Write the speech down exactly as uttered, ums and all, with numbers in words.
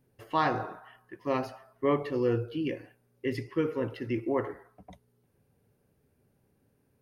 The phylum, the class Rotalidia, is equivalent to the order.